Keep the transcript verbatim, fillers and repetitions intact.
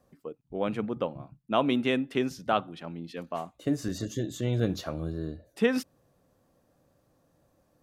分，我完全不懂啊。然后明天天使大谷翔平先发，天使是最近是很强的是？天使